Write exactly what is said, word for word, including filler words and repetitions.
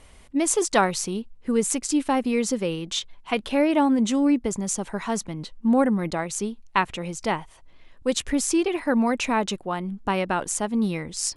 Missus Darcy, who is sixty-five years of age, had carried on the jewelry business of her husband, Mortimer Darcy, after his death, which preceded her more tragic one by about seven years.